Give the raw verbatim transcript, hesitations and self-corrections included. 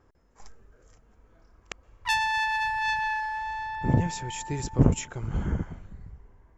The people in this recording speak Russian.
у меня всего четыре с поручиком